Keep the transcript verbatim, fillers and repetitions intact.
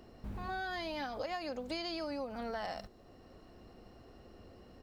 ไม่อ่ะก็อยากอยู่ทุกที่ที่อยู่อยู่นั่นแหละ